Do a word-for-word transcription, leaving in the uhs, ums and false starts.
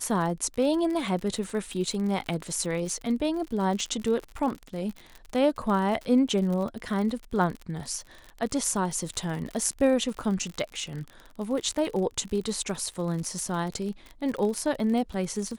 Besides being in the habit of refuting their adversaries and being obliged to do it promptly, they acquire in general a kind of bluntness, a decisive tone, a spirit of contradiction, of which they ought to be distrustful in society and also in their places of